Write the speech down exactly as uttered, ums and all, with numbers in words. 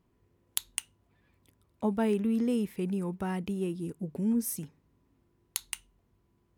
Ọba ìlú Ilé-Ifẹ̀ ni Ọba Adéyẹyè Ògúnwùsì.